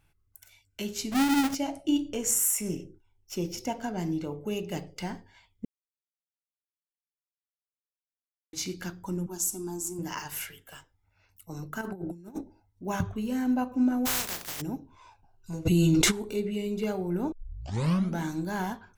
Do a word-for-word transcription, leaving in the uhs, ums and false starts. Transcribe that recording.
Ekibiina kya E S C kye kitakabanira okwegatta bukiikakkono bwa Ssemazinga Africa. Omukago guno gwakuyamba ku mawanga gano mu bintu eby'enjawulo gamba nga